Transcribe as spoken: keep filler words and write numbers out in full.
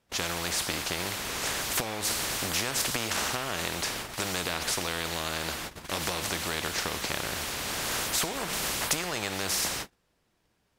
generally speaking, falls just behind the mid-axillary line above the greater trochanter. So we're dealing in this